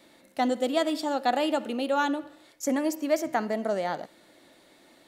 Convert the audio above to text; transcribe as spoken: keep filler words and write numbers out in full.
cando tería deixado a carreira o primeiro ano se non estivese tan ben rodeada.